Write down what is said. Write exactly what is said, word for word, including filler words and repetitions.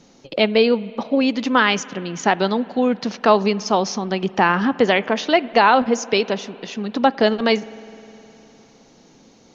é meio ruído demais pra mim, sabe? Eu não curto ficar ouvindo só o som da guitarra, apesar que eu acho legal, eu respeito, acho, acho muito bacana, mas